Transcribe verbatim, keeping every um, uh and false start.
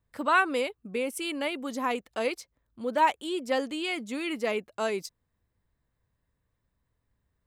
देखबामे बेसी नहि बुझाइत अछि मुदा ई जल्दिये जुड़ि जाइत अछि।